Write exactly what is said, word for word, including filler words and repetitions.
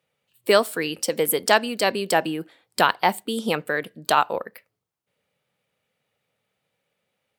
Feel free to visit w w w dot f b hanford dot org.